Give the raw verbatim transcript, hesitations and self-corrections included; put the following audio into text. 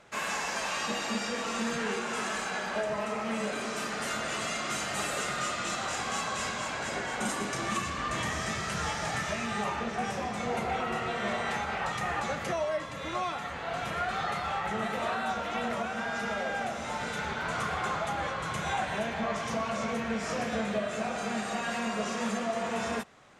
Let's go, Ace, come on! Aircross tries to get in the second, but that's been planned.